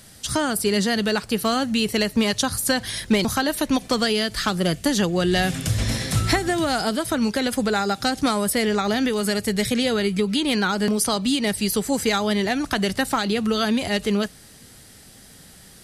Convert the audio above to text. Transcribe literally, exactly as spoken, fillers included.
أشخاص إلى جانب الاحتفاظ بثلاثمائة شخص من مخالفة مقتضيات حظر التجول. هذا وأضاف المكلف بالعلاقات مع وسائل الإعلام بوزارة الداخلية وليد لوجيني أن عدد المصابين في صفوف أعوان الأمن قد ارتفع ليبلغ مئة